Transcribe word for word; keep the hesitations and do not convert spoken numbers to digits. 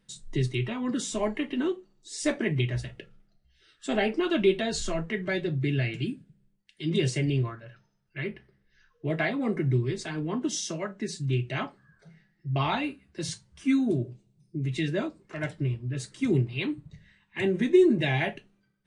this data. I want to sort it in a separate data set. So right now the data is sorted by the bill I D in the ascending order, right? What I want to do is I want to sort this data by the S K U, which is the product name, the S K U name. And within that,